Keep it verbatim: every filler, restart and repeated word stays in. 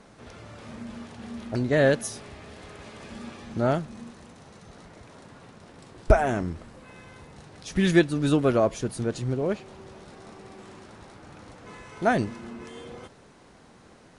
Und jetzt... Na? Bam! Das Spiel wird sowieso weiter abstürzen, wette ich mit euch. Nein.